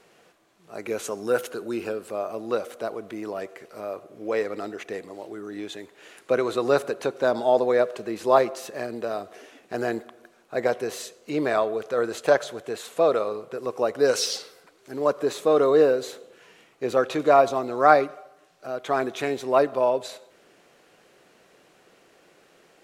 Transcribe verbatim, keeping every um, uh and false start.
I guess, a lift that we have, uh, a lift. That would be like a way of an understatement, what we were using. But it was a lift that took them all the way up to these lights. And uh, and then I got this email with, or this text with this photo that looked like this. And what this photo is, is our two guys on the right uh, trying to change the light bulbs.